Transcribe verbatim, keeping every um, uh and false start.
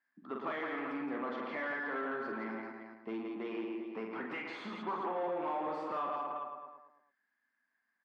the players on the team, they're a bunch of characters, and they they they they predict Super Bowl and all this stuff.